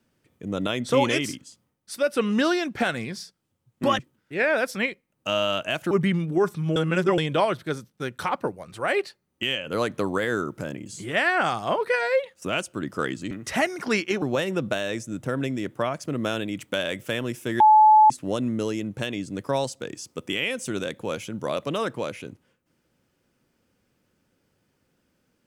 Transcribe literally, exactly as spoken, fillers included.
in the nineteen eighties. So, so that's a million pennies, but mm. yeah, that's neat. Uh, after it would be worth more than a million dollars because it's the copper ones, right? Yeah, they're like the rarer pennies. Yeah, okay. So that's pretty crazy. Technically, it- we're weighing the bags and determining the approximate amount in each bag. Family figured at least one million pennies in the crawl space. But the answer to that question brought up another question.